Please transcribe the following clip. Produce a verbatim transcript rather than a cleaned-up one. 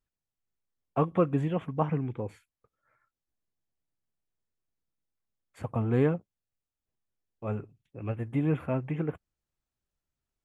أكبر جزيرة في البحر المتوسط. صقلية ولا ما تديني الخ- هديك الاخ-